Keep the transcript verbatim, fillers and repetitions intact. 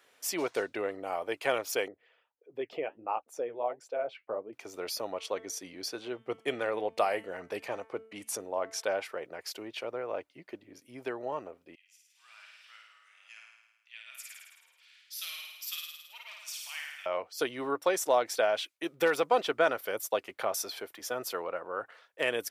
see what they're doing now. They kind of saying they can't not say Logstash probably because there's so much legacy usage. But in their little diagram, they kind of put Beats and Logstash right next to each other. Like you could use either one of these. Oh, so you replace Logstash. It, there's a bunch of benefits, like it costs us fifty cents or whatever, and it's